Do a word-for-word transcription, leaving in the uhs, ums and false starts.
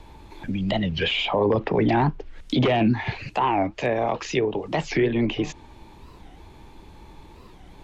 minden egyes hallgatóját. Igen, tehát akcióról beszélünk, hisz